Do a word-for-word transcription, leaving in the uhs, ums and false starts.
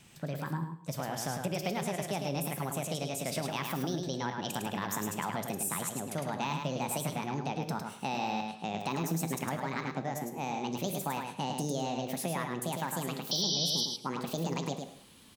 på det frem. Det tror jeg også. Så det bliver spændende at se, hvad der sker. Det næste, der kommer til at ske i den situation, er formentlig, når den ekstraordinære generalforsamling skal afholdes den sekstende oktober. Der vil der sikkert være nogen, der ytrer. Øh, øh, der er nogen, som synes, at man skal holde grøn retning på børsen. Øh, men de fleste, tror jeg, øh, de øh, vil forsøge at argumentere for at se, om man kan finde en løsning, hvor man kan finde den rigtige